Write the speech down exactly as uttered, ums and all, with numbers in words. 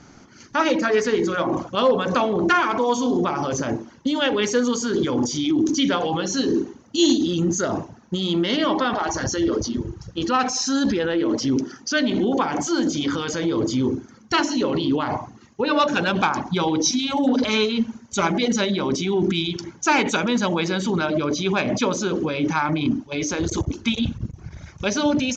它可以调节生理作用，而我们动物大多数无法合成，因为维生素是有机物。记得我们是异饮者，你没有办法产生有机物，你都要吃别的有机物，所以你无法自己合成有机物。但是有例外，我有没有可能把有机物 A 转变成有机物 B， 再转变成维生素呢？有机会，就是维他命维生素 D。维生素 D